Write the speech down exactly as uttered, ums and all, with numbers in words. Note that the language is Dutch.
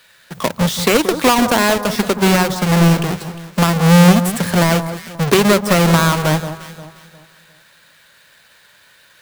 Er komen zeker klanten uit als je het op de juiste manier doet, maar niet tegelijk binnen twee maanden